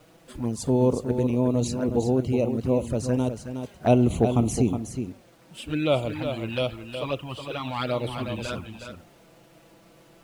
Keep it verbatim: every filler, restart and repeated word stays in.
منصور بن يونس البغوثي المتوفى سنة ألف وخمسين. بسم الله الحمد لله والصلاة والسلام على رسول الله.